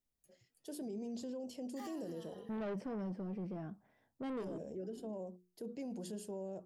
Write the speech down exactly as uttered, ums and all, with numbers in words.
就是冥冥之中天注定的那种。没错没错，是这样。那你有的时候就并不是说